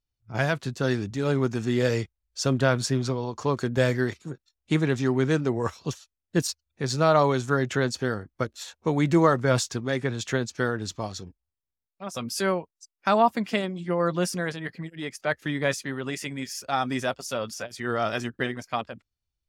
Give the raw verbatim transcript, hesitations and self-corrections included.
I have to tell you that dealing with the V A sometimes seems a little cloak and dagger, even if you're within the world. It's it's not always very transparent, but but we do our best to make it as transparent as possible. Awesome. So how often can your listeners and your community expect for you guys to be releasing these um, these episodes as you're uh, as you're creating this content?